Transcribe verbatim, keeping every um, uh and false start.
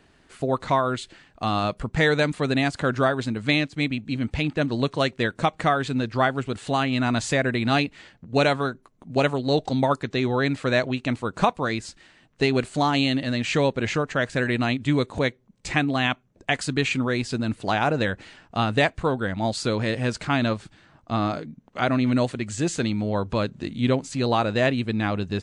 four cars, uh, prepare them for the NASCAR drivers in advance, maybe even paint them to look like they're cup cars and the drivers would fly in on a Saturday night, whatever whatever local market they were in for that weekend for a cup race, they would fly in and then show up at a short track Saturday night, do a quick ten-lap exhibition race, and then fly out of there. Uh, that program also ha- has kind of, uh, I don't even know if it exists anymore, but you don't see a lot of that even now to this